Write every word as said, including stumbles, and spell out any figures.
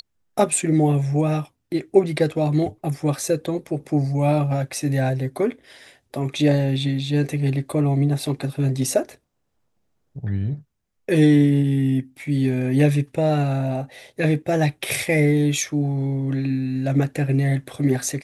absolument avoir et obligatoirement avoir sept ans pour pouvoir accéder à l'école. Donc j'ai j'ai- j'ai intégré l'école en mille neuf cent quatre-vingt-dix-sept. Oui. Et puis euh, il n'y avait pas, il y avait pas la crèche ou la maternelle, première